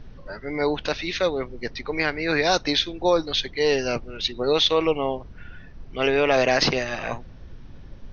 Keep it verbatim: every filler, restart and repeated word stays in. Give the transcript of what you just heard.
A mí me gusta FIFA, pues, porque estoy con mis amigos y, ah, te hizo un gol, no sé qué, da, pero si juego solo no, no le veo la gracia